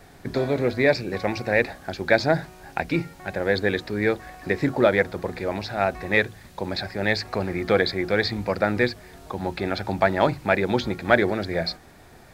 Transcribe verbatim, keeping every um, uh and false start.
Todos los días les vamos a traer a su casa, aquí, a través del estudio de Círculo Abierto, porque vamos a tener conversaciones con editores, editores importantes como quien nos acompaña hoy, Mario Muschnick. Mario, buenos días.